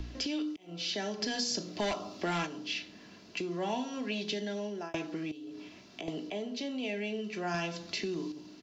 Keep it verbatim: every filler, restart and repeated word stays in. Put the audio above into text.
Rescue and Shelter Support Branch, Jurong Regional Library, and Engineering Drive two.